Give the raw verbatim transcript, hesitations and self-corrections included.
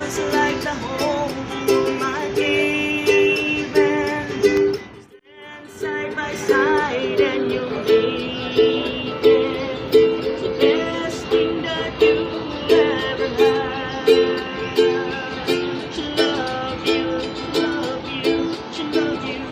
It's like the home I gave in. Stand side by side and you hate it. It's the best thing that you ever had. She love you, love you, she love you.